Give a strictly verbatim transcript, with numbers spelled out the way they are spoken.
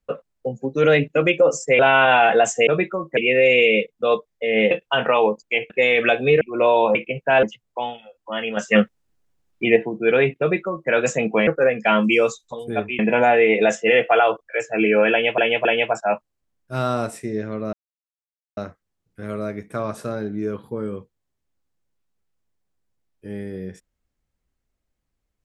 un futuro distópico sería la, la serie distópico que viene de Love eh, and Robots, que es que Black Mirror lo, hay que estar con, con animación. Y de futuro distópico creo que se encuentra, pero en cambio son sí. capítulos la de la serie de Fallout que salió el año, el año, el año pasado. Ah, sí, es verdad. Es verdad que está basada en el videojuego. Eh,